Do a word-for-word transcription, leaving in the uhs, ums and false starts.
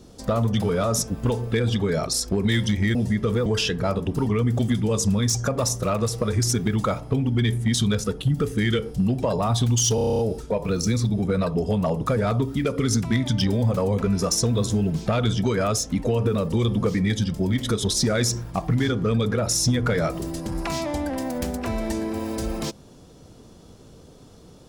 Estado de Goiás, o Proteste de Goiás, por meio de rede, convida a chegada do programa e convidou as mães cadastradas para receber o cartão do benefício nesta quinta-feira no Palácio do Sol, com a presença do governador Ronaldo Caiado e da presidente de honra da Organização das Voluntárias de Goiás e coordenadora do Gabinete de Políticas Sociais, a primeira-dama Gracinha Caiado.